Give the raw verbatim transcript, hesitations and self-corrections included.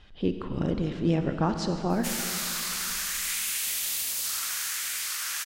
He could if he ever got so far.